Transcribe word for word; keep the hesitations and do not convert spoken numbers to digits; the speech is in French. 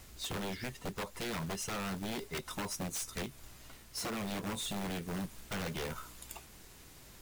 sur les Juifs déportés en Bessarabie et Transnistrie, seul environ survivront à la guerre.